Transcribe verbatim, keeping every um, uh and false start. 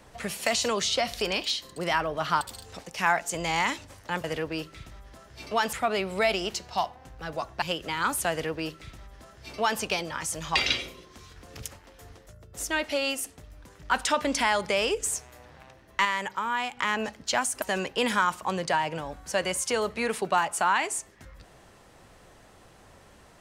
Professional chef finish without all the hard. Pop the carrots in there, and I know that it'll be once probably ready to pop my wok heat now, so that it'll be once again nice and hot. Snow peas. I've top and tailed these, and I am just got them in half on the diagonal, so they're still a beautiful bite size.